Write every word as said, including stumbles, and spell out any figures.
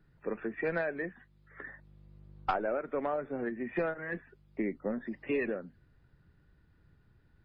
profesionales, al haber tomado esas decisiones que consistieron